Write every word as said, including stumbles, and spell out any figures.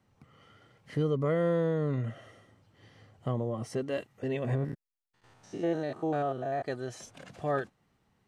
Feel the burn. I don't know why I said that. Anyway, in the cool out the back of this part